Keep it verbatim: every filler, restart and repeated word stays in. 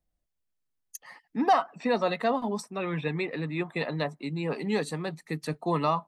ما في نظرك ما هو السيناريو الجميل الذي يمكن أن نعت أن ي أن يُعتمد كتكون